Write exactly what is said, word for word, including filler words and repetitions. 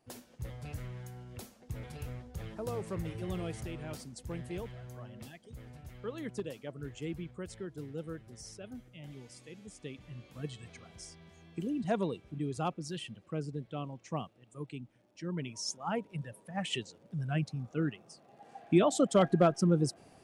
Hello from the Illinois State House in Springfield. I'm Brian Mackey. Earlier today, Governor J B. Pritzker delivered his seventh annual State of the State and Budget Address. He leaned heavily into his opposition to President Donald Trump, invoking Germany's slide into fascism in the nineteen thirties. He also talked about some of his